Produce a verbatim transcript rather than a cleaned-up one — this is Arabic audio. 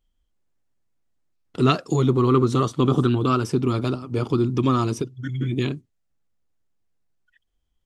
لا هو اللي بقوله بالظبط، اصل هو بياخد الموضوع على صدره يا جدع، بياخد الضمان على صدره جدا يعني.